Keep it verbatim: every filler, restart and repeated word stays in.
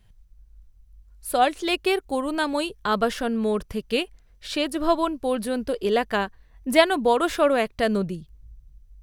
সল্টলেকের করুণাময়ী আবাসন মোড় থেকে সেচভবন পর্যন্ত এলাকা যেন বড়সড় একটা নদী।